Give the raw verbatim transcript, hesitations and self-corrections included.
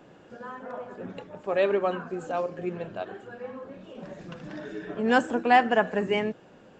For everyone with our green mentality. Il nostro club rappresenta